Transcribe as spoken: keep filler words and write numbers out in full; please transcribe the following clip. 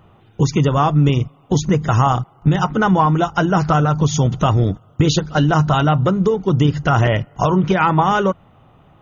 उसके जवाब में उसने कहा, मैं अपना मामला अल्लाह ताला को सौंपता हूँ। बेशक अल्लाह ताला बंदों को देखता है और उनके अमाल और